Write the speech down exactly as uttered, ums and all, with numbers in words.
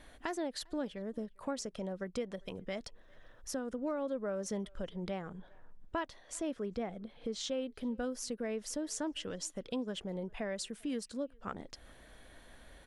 As an exploiter, the Corsican overdid the thing a bit, so the world arose and put him down. But, safely dead, his shade can boast a grave so sumptuous that Englishmen in Paris refused to look upon it.